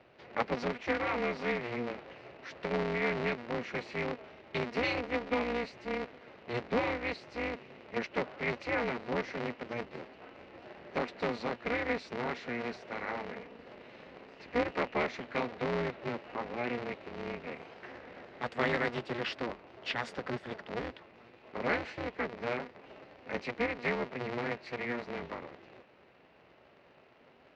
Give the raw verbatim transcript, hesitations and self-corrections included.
А позавчера она заявила, что у нее нет больше сил и деньги в дом нести, и дом вести, и что к плите она больше не подойдет. Так что закрылись наши рестораны. Теперь папаша колдует над поваренной книгой. А твои родители что, часто конфликтуют? Раньше никогда, а теперь дело принимает серьезный оборот.